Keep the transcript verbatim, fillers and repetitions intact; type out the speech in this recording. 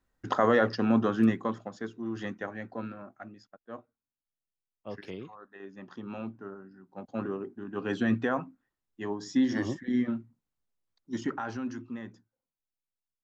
Je travaille actuellement dans une école française où j'interviens comme euh, administrateur. Je OK. gère des imprimantes, euh, je contrôle le, ré- le- le réseau interne et aussi je Mhm. suis, je suis agent du C N E D.